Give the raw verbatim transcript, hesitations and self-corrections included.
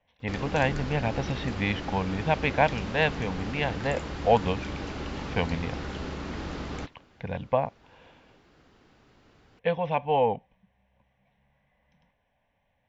Γενικότερα είναι μια κατάσταση δύσκολη. Θα πει κάποιος, ναι, θεομηνία, ναι, όντως, θεομηνία και τα λοιπά. Εγώ θα πω